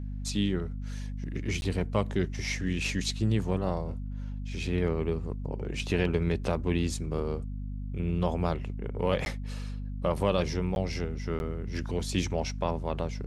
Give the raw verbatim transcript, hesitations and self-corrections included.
Si, heu, je je dirais pas que que je suis je suis skinny, voilà, j'ai, heu, le je dirais le métabolisme, heu, normal, heu, ouais. Bah, voilà, je mange, je je grossis, je mange pas, voilà, je